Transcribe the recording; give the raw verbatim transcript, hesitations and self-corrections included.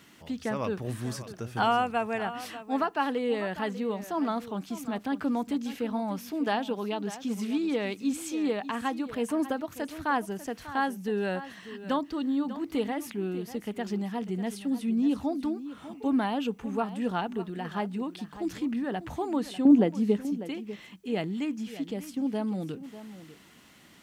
Pique ça un va, peu. Pour vous, c'est tout à fait Ah, bah voilà. Ah, bah voilà. On va parler euh, radio ensemble, hein, Francky, ce matin, commenter différents sondages au regard de ce qui se vit euh, ici à Radio Présence. D'abord, cette phrase, cette phrase de, euh, d'Antonio Guterres, le secrétaire général des Nations Unies. Rendons hommage au pouvoir durable de la radio qui contribue à la promotion de la diversité et à l'édification d'un monde.